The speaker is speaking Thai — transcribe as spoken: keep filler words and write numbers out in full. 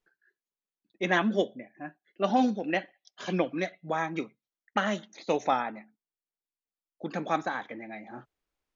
ไอ้น้ำหกเนี่ยฮะแล้วห้องผมเนี่ยขนมเนี่ยวางอยู่ใต้โซฟาเนี่ยคุณทำความสะอาดกันยังไงฮะ